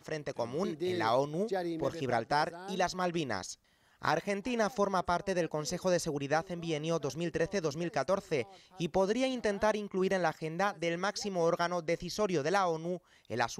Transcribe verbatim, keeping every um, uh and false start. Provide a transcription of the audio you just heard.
frente común en la ONU por Gibraltar y las Malvinas. Argentina forma parte del Consejo de Seguridad en bienio dos mil trece dos mil catorce y podría intentar incluir en la agenda del máximo órgano decisorio de la ONU el asunto